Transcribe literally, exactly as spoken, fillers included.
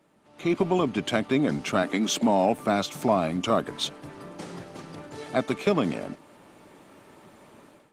capable of detecting and tracking small, fast-flying targets. At the killing end,